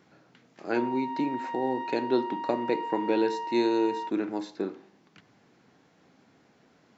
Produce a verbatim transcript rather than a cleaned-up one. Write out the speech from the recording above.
I Am waiting For Kendell to Come Back from Balestier Student Hostel